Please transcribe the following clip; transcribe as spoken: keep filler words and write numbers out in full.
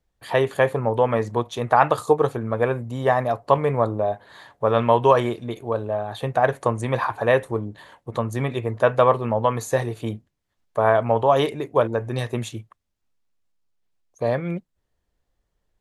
خايف خايف الموضوع ما يضبطش، أنت عندك خبرة في المجالات دي يعني أتطمن والّا والّا الموضوع يقلق، والّا عشان أنت عارف تنظيم الحفلات وال وتنظيم الإيفنتات ده برضه الموضوع مش سهل فيه، فالموضوع يقلق والّا الدنيا هتمشي؟ فاهمني؟